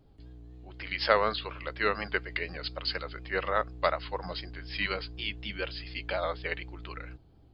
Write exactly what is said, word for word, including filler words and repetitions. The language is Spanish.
Utilizaban sus relativamente pequeñas parcelas de tierra para formas intensivas y diversificadas de agricultura.